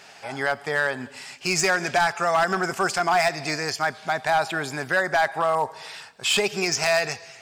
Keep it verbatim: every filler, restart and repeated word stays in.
And you're up there, and he's there in the back row. I remember the first time I had to do this. My, my pastor was in the very back row, shaking his head,